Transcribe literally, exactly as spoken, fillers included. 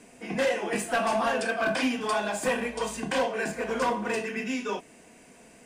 Dinero estaba mal repartido al hacer ricos y pobres, quedó el hombre dividido.